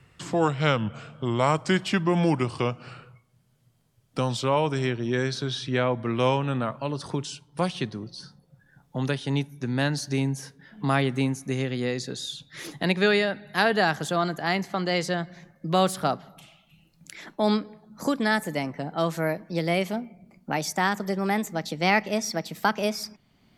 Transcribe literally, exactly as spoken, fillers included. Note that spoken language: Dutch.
voor hem. Laat dit je bemoedigen. Dan zal de Heer Jezus jou belonen naar al het goeds wat je doet. Omdat je niet de mens dient, maar je dient de Heer Jezus. En ik wil je uitdagen, zo aan het eind van deze boodschap, om goed na te denken over je leven, waar je staat op dit moment, wat je werk is, wat je vak is.